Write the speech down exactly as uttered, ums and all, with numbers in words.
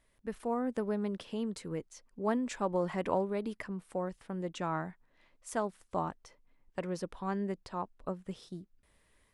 Before the women came to it, one trouble had already come forth from the jar, self-thought, that was upon the top of the heap.